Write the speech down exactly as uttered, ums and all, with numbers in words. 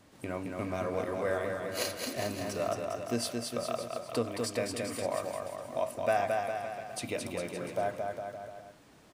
you know, no matter what you're wearing. And uh, this, this uh, doesn't extend too far off the back to get in the way for the back.